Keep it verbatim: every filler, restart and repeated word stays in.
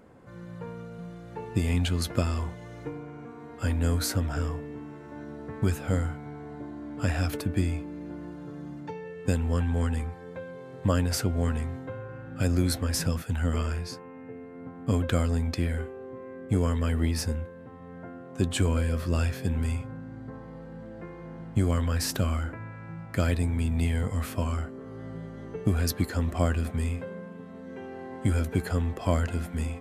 The angels bow, I know somehow, with her I have to be. Then one morning, minus a warning, I lose myself in her eyes. Oh darling dear, you are my reason, the joy of life in me. You are my star, guiding me near or far, who has become part of me. You have become part of me.